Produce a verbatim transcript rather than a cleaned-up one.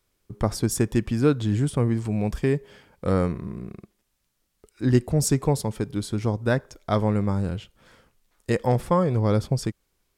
par ce, cet épisode, j'ai juste envie de vous montrer euh, les conséquences en fait, de ce genre d'acte avant le mariage. Et enfin, une relation sexuelle.